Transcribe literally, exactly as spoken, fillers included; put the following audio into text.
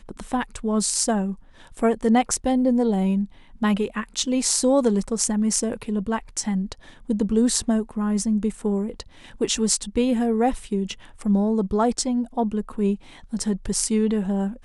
but the fact was so, for at the next bend in the lane, Maggie actually saw the little semicircular black tent with the blue smoke rising before it, which was to be her refuge from all the blighting obloquy that had pursued her